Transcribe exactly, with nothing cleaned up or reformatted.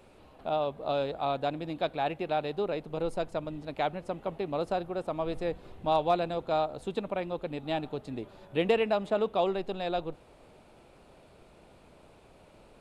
దాని మీద ఇంకా క్లారిటీ రాలేదు. రైతు భరోసాకు సంబంధించిన కేబినెట్ సబ్ కమిటీ మరోసారి కూడా సమావేశం అవ్వాలనే ఒక సూచనపరంగా ఒక నిర్ణయానికి వచ్చింది. రెండే రెండు అంశాలు, కౌలు రైతులను ఎలా గుర్తు